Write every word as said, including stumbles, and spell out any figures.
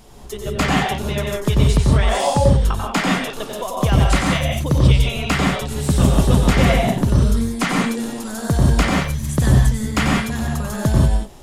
The black American Express. I'm a man, what the fuck y'all expect? Put your hands up, it's so, so bad.